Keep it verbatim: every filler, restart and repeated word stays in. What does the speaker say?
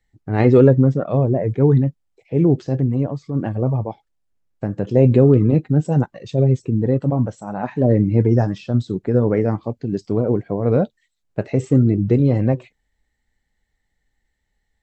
انا عايز اقول لك مثلا اه لا الجو هناك حلو بسبب ان هي اصلا اغلبها بحر. فانت تلاقي الجو هناك مثلا شبه اسكندريه طبعا، بس على احلى لان هي بعيده عن الشمس وكده وبعيده عن خط الاستواء والحوار ده. فتحس ان الدنيا هناك.